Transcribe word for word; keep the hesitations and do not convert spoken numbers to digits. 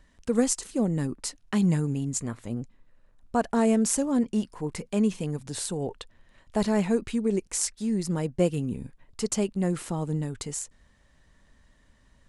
The rest of your note I know means nothing, but I am so unequal to anything of the sort that I hope you will excuse my begging you to take no farther notice.